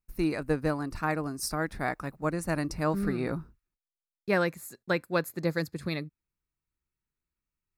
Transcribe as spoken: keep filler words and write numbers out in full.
of the villain title in Star Trek. Like, what does that entail for mm. you? Yeah, like like what's the difference between a